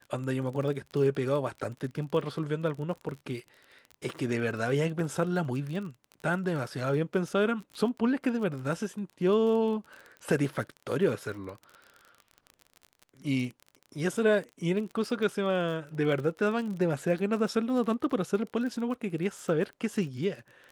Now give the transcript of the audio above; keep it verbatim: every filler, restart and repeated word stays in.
Onda, yo me acuerdo que estuve pegado bastante tiempo resolviendo algunos porque es que de verdad había que pensarla muy bien. Estaban demasiado bien pensados. Eran, son puzzles que de verdad se sintió satisfactorio hacerlo. Y, y eso era, y eran cosas que se va- de verdad te daban demasiadas ganas de hacerlo, no tanto por hacer el puzzle, sino porque querías saber qué seguía.